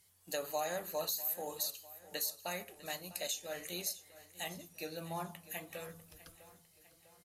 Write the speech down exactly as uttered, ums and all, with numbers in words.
The war was forced, despite many casualties, and Guillemont entered.